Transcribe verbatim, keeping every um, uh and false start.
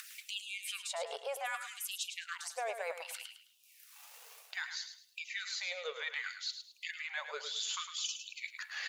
the near future. Is there a conversation to that? Just very, very briefly. Yes. If you've seen the videos, I mean, it was so strategic.